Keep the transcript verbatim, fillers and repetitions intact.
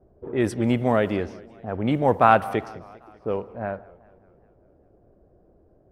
is we need more ideas. Uh, we need more bad fixing. So uh,